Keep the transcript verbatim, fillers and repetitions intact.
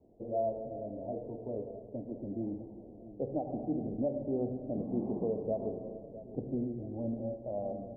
And the high school players think we can be, if not contributors next year, in the future for us to help us compete and win. Uh,